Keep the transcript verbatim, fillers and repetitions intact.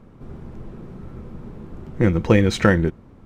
And the plane is stranded.